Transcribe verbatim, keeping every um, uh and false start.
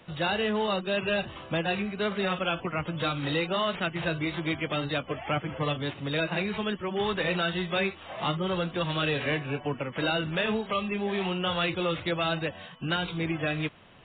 जा रहे हो अगर मैदागिन की तरफ, तो यहाँ पर आपको ट्रैफिक जाम मिलेगा और साथ ही साथ बीएचयू गेट के पास भी आपको ट्रैफिक थोड़ा व्यस्त मिलेगा। Thank you so much Pramod and आशीष भाई, आप दोनों बनते हो हमारे रेड रिपोर्टर। फिलहाल मैं हूँ from the movie Munna Michael और उसके बाद नाच मेरी जाएंगी।